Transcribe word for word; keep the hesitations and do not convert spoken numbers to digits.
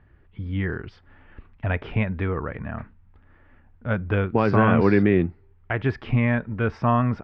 years, and I can't do it right now. Uh, the Why is songs, that? What do you mean? I just can't. The songs